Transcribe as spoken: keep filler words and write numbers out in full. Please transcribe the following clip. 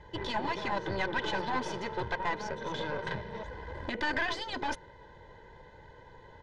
И лохи, вот у меня дочь сейчас дома сидит, вот такая вся тоже. Это ограждение